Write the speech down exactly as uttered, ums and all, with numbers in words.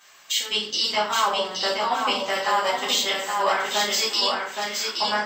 除以一的话，我们得到会得到的就是负二分之一。我们